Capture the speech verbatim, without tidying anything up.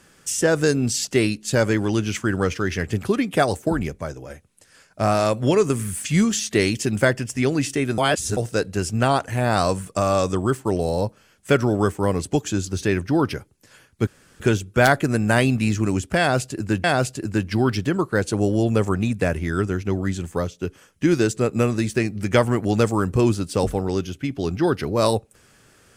seven states have a Religious Freedom Restoration Act, including California, by the way. Uh, one of the few states, in fact, it's the only state in the South that does not have uh, the R F R A law, federal R F R A on its books, is the state of Georgia. Because back in the nineties when it was passed, the passed, the Georgia Democrats said, well, we'll never need that here. There's no reason for us to do this. None of these things, the government will never impose itself on religious people in Georgia. Well,